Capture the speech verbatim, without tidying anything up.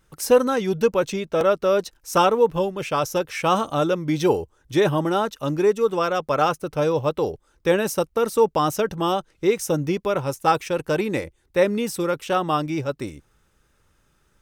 બક્સરના યુદ્ધ પછી તરત જ, સાર્વભૌમ શાસક શાહ આલમ બીજો, જે હમણાં જ અંગ્રેજો દ્વારા પરાસ્ત થયો હતો, તેણે સત્તરસો પાંસઠમાં એક સંધિ પર હસ્તાક્ષર કરીને તેમની સુરક્ષા માંગી હતી.